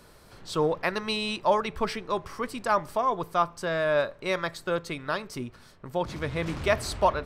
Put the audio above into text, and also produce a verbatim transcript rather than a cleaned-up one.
So, enemy already pushing up pretty damn far with that uh, A M X thirteen ninety. Unfortunately for him, he gets spotted